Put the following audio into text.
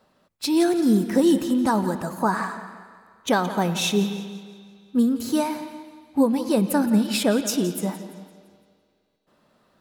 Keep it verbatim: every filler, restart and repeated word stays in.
只有你可以听到我的话，召唤师。明天我们演奏哪首曲子？